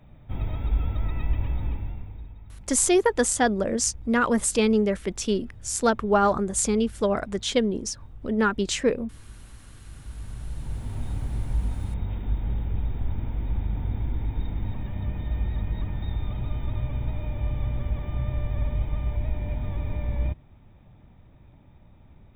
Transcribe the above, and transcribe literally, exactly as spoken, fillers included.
To say that the settlers, notwithstanding their fatigue, slept well on the sandy floor of the chimneys would not be true.